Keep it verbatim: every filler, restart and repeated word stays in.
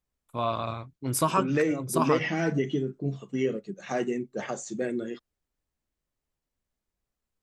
قول فانصحك لي قول لي انصحك حاجة كده تكون خطيرة كده، حاجة أنت حاسس بها إنها